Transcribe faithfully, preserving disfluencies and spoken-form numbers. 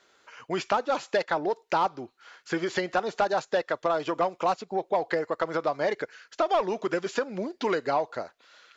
Um estádio Azteca lotado, se você entrar no estádio Azteca pra jogar um clássico qualquer com a camisa do América, você tá maluco, deve ser muito legal, cara.